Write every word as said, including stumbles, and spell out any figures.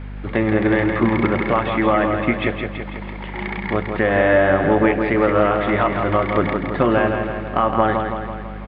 Things are going to improve with the flash U I in the future, but uh, we'll wait and see whether that actually happens or not. But until then, I've managed